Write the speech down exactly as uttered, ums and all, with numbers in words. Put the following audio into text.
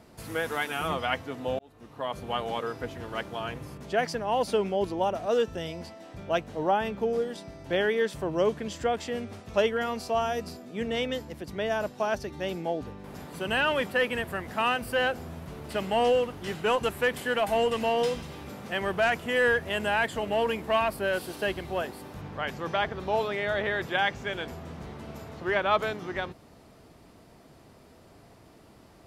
right now of active molds across the whitewater fishing and wreck lines. Jackson also molds a lot of other things like Orion coolers, barriers for road construction, playground slides, you name it. If it's made out of plastic, they mold it. So now we've taken it from concept to mold. You've built the fixture to hold the mold, and we're back here in the actual molding process is taking place. Right, so we're back in the molding area here at Jackson, and so we got ovens, we got